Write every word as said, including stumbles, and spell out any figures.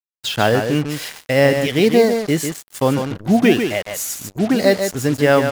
schalten. Äh, die Rede ist von Google Ads. Google Ads sind ja